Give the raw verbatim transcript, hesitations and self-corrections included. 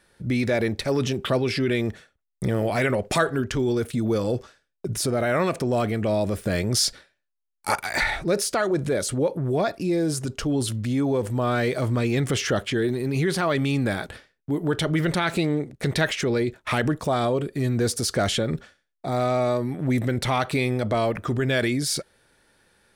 be that intelligent troubleshooting, you know, I don't know, partner tool, if you will, so that I don't have to log into all the things. I, let's start with this. What what is the tool's view of my of my infrastructure? And, and here's how I mean that. We're t- we've been talking contextually hybrid cloud in this discussion. Um, we've been talking about Kubernetes.